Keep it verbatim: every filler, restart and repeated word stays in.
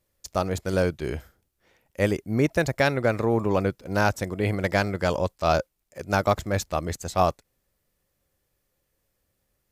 mistä ne löytyy. Eli miten sä kännykän ruudulla nyt näet sen, kun ihminen kännykällä ottaa, että nämä kaksi mestaa, mistä sä saat